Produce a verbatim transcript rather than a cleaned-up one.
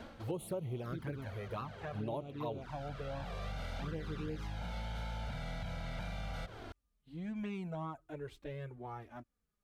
वो सर हिलाकर कहेगा not out. You may not understand why I'm